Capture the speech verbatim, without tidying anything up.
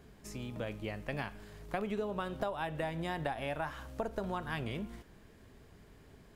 di bagian tengah. Kami juga memantau adanya daerah pertemuan angin